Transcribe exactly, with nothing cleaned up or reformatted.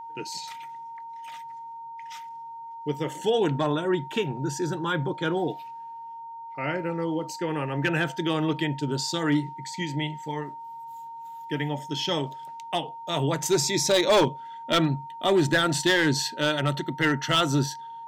this. With a foreword by Larry King. This isn't my book at all. I don't know what's going on. I'm going to have to go and look into this. Sorry, excuse me for getting off the show. Oh, oh what's this you say? Oh, um, I was downstairs uh, and I took a pair of trousers